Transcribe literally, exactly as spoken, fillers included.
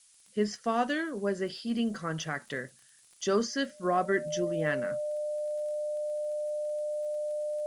His father was a heating contractor, Joseph Robert Juliana.